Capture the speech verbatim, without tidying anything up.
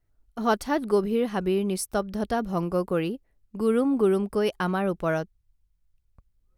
হঠাৎ গভীৰ হাবিৰ নিস্তব্ধতা ভংগ কৰি গুৰুম গুৰুমকৈ আমাৰ ওপৰত